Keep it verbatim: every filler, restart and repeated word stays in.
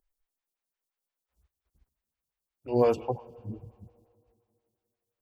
Ouais, je pense.